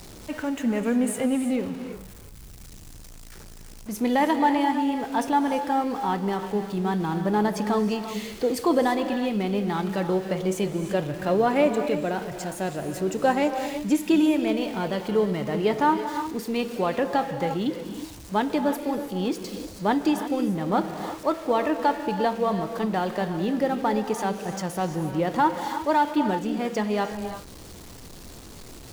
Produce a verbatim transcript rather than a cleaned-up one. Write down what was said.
icon to never miss any video. बिस्मिल्लाहिर्रहमानिर्रहीम, अस्सलाम वालेकुम। आज मैं आपको कीमा नान बनाना सिखाऊंगी। तो इसको बनाने के लिए मैंने नान का डो पहले से गूंद कर रखा हुआ है, जो कि बड़ा अच्छा सा राइस हो चुका है, जिसके लिए मैंने आधा किलो मैदा लिया था। उसमें क्वार्टर कप दही, one tablespoon east, one teaspoon नमक और क्वार्टर कप पिघला हुआ मक्खन डालकर नीम गर्म पानी के साथ अच्छा सा गूंद दिया था। और आपकी मर्ज़ी है, चाहे आप